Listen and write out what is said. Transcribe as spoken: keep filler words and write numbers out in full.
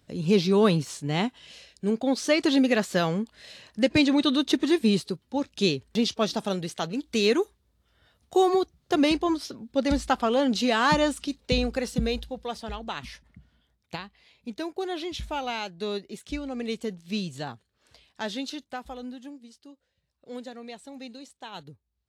em regiões, né? Num conceito de imigração, depende muito do tipo de visto. Por quê? A gente pode estar falando do estado inteiro, como também podemos estar falando de áreas que têm um crescimento populacional baixo, tá? Então, quando a gente fala do Skill Nominated Visa, a gente está falando de um visto onde a nomeação vem do estado.